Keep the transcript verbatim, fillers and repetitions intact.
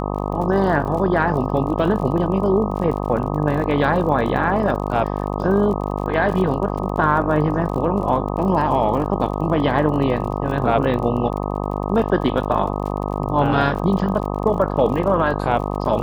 พ่อแม่เขาก็ย้ายผมผมตอนนั้นผมก็ยังไม่รู้เหตุผลยังไงนะแกย้ายบ่อยย้ายแบบครับเออย้ายทีผมก็ตามไปใช่ไหมผมก็ต้องออกต้องลาออกแล้วก็แบบต้องไปย้ายโรงเรียนใช่ไหมผมก็เลยงงๆไม่ปฏิปต่อพอมายิ่งชั้นช่วงประถมนี่ก็ประมาณสอง